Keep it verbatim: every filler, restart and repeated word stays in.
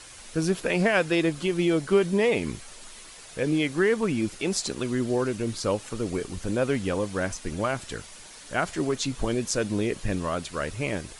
because if they had, they'd have given you a good name." And the agreeable youth instantly rewarded himself for the wit with another yell of rasping laughter, after which he pointed suddenly at Penrod's right hand.